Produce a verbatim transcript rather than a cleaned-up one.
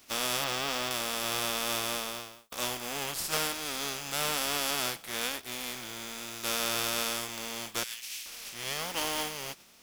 أرسلناك إلا مبشرا